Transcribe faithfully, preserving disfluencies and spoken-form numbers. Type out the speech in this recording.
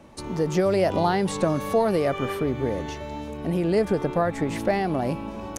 the Joliet limestone for the Upper Free Bridge. And he lived with the Partridge family